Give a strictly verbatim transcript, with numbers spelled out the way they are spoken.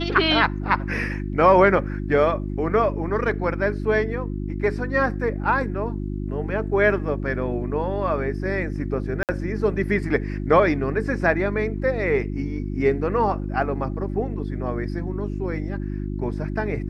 No, bueno, yo, uno, uno recuerda el sueño. ¿Y qué soñaste? Ay, no, no me acuerdo, pero uno a veces en situaciones así son difíciles. No, y no necesariamente eh, y, yéndonos a lo más profundo, sino a veces uno sueña cosas tan extrañas